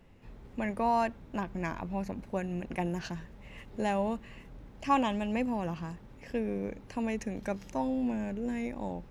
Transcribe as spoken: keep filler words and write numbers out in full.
มันก็หนักหนาพอสมควรเหมือนกันนะคะแล้วเท่านั้นมันไม่พอเหรอคะคือทำไมถึงกับต้องมาไล่ออก